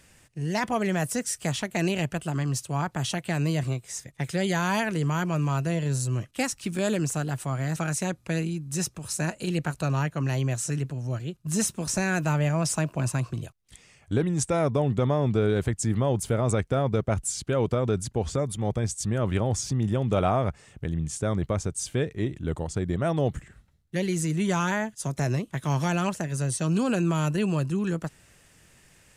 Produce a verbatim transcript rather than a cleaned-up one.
La problématique, c'est qu'à chaque année, ils répètent la même histoire, puis à chaque année, il n'y a rien qui se fait. Fait que là, hier, les maires m'ont demandé un résumé. Qu'est-ce qu'ils veulent, le ministère de la Forêt? La forestière paye dix pour cent et les partenaires, comme la M R C, les pourvoiries, dix pour cent d'environ cinq virgule cinq millions. Le ministère, donc, demande euh, effectivement aux différents acteurs de participer à hauteur de dix pour cent du montant estimé à environ six millions de dollars. Mais le ministère n'est pas satisfait et le Conseil des maires non plus. Là, les élus, hier, sont tannés. Fait qu'on relance la résolution. Nous, on a demandé au mois d'août, là,